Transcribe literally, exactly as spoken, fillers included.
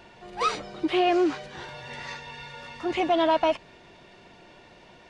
คุณพริมคุณพริมเป็นอะไรไป